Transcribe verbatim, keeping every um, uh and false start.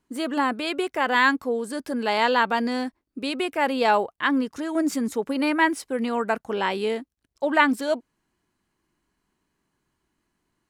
जेब्ला बे बेकारआ आंखौ जोथोन लायालाबानो बे बेकारियाव आंनिख्रुइ उनसिन सौफैनाय मानसिफोरनि अर्डारखौ लायो, अब्ला आं जोबोद रागा जोङो।